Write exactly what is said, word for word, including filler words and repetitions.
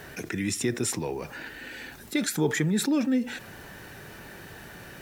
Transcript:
Как перевести это слово? Текст, в общем, несложный.